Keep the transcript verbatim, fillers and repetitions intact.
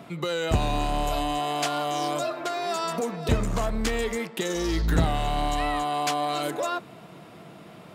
Beat Budem v Amerike i krát